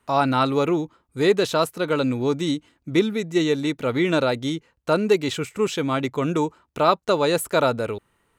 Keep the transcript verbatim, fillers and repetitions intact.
ಆ ನಾಲ್ವರೂ ವೇದಶಾಸ್ತ್ರಗಳನ್ನು ಓದಿ ಬಿಲ್ವಿದ್ಯೆಯಲ್ಲಿ ಪ್ರವೀಣರಾಗಿ ತಂದೆಗೆ ಶುಶ್ರೂಷೆ ಮಾಡಿಕೊಂಡು ಪ್ರಾಪ್ತವಯಸ್ಕರಾದರು.